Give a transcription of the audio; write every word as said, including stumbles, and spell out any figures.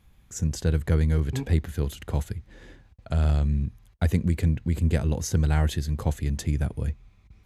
instead of going over to paper filtered coffee. Um, I think we can we can get a lot of similarities in coffee and tea that way.